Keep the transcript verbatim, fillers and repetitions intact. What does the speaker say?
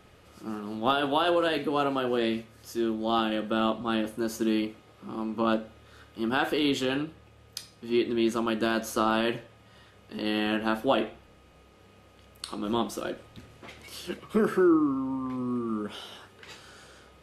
I don't know, why, why would I go out of my way to lie about my ethnicity? Um, but I'm half Asian, Vietnamese on my dad's side, and half white on my mom's side.